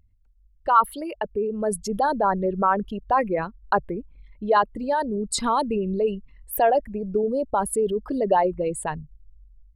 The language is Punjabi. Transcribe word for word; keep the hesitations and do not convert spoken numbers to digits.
ਕਾਫ਼ਲੇ ਅਤੇ ਮਸਜਿਦਾਂ ਦਾ ਨਿਰਮਾਣ ਕੀਤਾ ਗਿਆ ਅਤੇ ਯਾਤਰੀਆਂ ਨੂੰ ਛਾਂ ਦੇਣ ਲਈ ਸੜਕ ਦੇ ਦੋਵੇਂ ਪਾਸੇ ਰੁੱਖ ਲਗਾਏ ਗਏ ਸਨ।